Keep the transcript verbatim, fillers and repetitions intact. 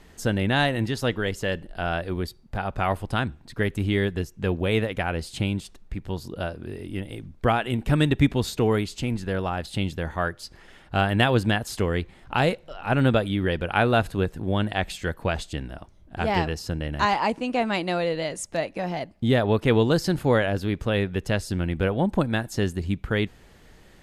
Sunday night. And just like Ray said, uh, it was a powerful time. It's great to hear this, the way that God has changed people's, uh, you know, brought in, come into people's stories, changed their lives, changed their hearts. Uh, and that was Matt's story. I, I don't know about you, Ray, but I left with one extra question though. After yeah, this Sunday night. I, I think I might know what it is, but go ahead. Yeah, well, okay, well, listen for it as we play the testimony. But at one point, Matt says that he prayed